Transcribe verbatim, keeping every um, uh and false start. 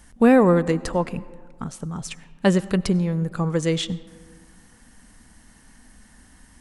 Where were they talking? Asked the master, as if continuing the conversation.